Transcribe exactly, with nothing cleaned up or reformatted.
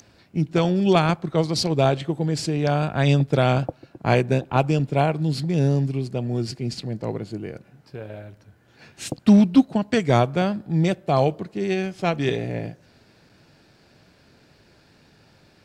Então, lá, por causa da saudade, que eu comecei a, a entrar, a adentrar nos meandros da música instrumental brasileira. Certo. Tudo com a pegada metal, porque, sabe, é...